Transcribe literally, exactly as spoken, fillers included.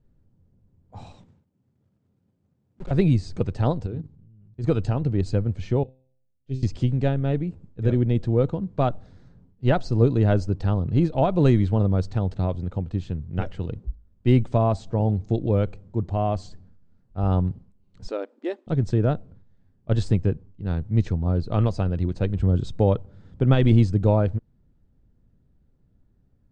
Oh. Look, I think he's got the talent to. He's got the talent to be a seven for sure. Just his kicking game maybe yep. that he would need to work on, but he absolutely has the talent. He's, I believe he's one of the most talented halves in the competition naturally. Yep. Big, fast, strong, footwork, good pass. Um, so, yeah, I can see that. I just think that, you know, Mitchell Moses, I'm not saying that he would take Mitchell Moses' spot, but maybe he's the guy